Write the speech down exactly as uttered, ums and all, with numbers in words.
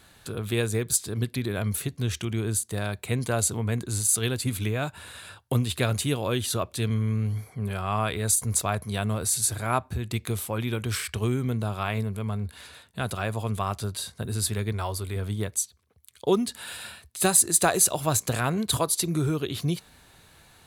Wer selbst Mitglied in einem Fitnessstudio ist, der kennt das. Im Moment ist es relativ leer und ich garantiere euch, so ab dem ja, ersten, zweiten Januar ist es rappeldicke voll. Die Leute strömen da rein und wenn man ja, drei Wochen wartet, dann ist es wieder genauso leer wie jetzt. Und das ist, da ist auch was dran, trotzdem gehöre ich nicht